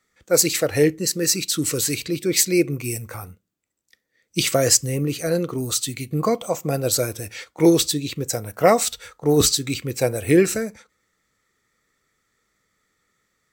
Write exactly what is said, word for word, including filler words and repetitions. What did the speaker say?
dass ich verhältnismäßig zuversichtlich durchs Leben gehen kann. Ich weiß nämlich einen großzügigen Gott auf meiner Seite, großzügig mit seiner Kraft, großzügig mit seiner Hilfe,